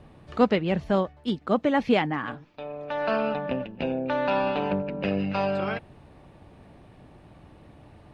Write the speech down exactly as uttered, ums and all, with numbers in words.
COPE Bierzo y COPE Laciana.